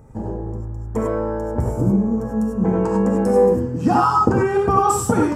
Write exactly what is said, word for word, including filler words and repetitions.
Young people speak.